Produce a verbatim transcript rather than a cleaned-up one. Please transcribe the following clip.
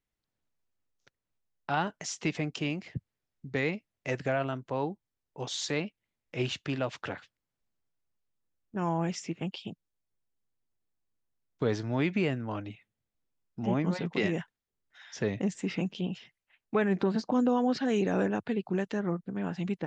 A. Stephen King, B. Edgar Allan Poe o C. H P. Lovecraft. No, Stephen King. Pues muy bien, Moni. Sí, Muy, con muy bien. seguridad. Sí. Stephen King. Bueno, entonces, ¿cuándo vamos a ir a ver la película de terror que me vas a invitar?